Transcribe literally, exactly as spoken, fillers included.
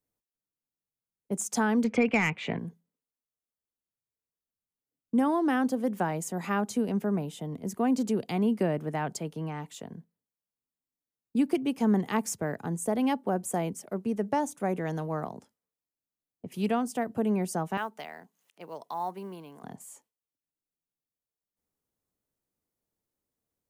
It's time to take action. No amount of advice or how-to information is going to do any good without taking action. You could become an expert on setting up websites or be the best writer in the world. If you don't start putting yourself out there, it will all be meaningless.